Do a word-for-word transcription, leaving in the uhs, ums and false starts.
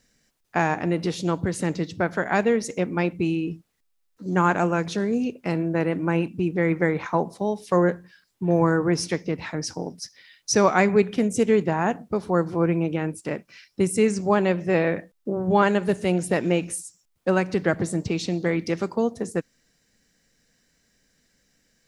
uh, an additional percentage, but for others, it might be not a luxury, and that it might be very, very helpful for more restricted households. So I would consider that before voting against it. This is one of the one of the things that makes elected representation very difficult, is that